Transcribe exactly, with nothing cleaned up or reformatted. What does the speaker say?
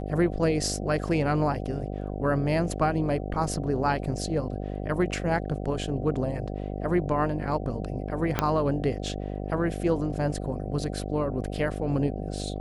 Every place, likely and unlikely, where a man's body might possibly lie concealed, every tract of bush and woodland, every barn and outbuilding, every hollow and ditch, every field and fence corner was explored with careful minuteness.